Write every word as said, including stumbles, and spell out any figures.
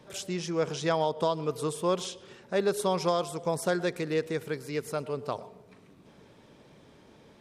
prestígio a região autónoma dos Açores, a Ilha de São Jorge, o Concelho da Calheta e a Freguesia de Santo Antão.